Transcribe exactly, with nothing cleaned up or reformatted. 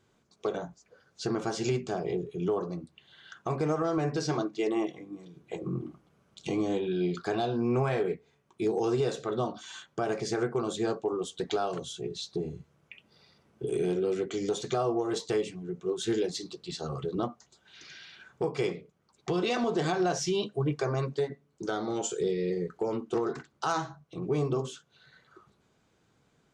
para, se me facilita el, el orden. Aunque normalmente se mantiene en el, en, en el canal nueve o diez, perdón, para que sea reconocida por los teclados, este, eh, los, los teclados Workstation, reproducirla en sintetizadores, ¿no? Ok, podríamos dejarla así, únicamente damos eh, control A en Windows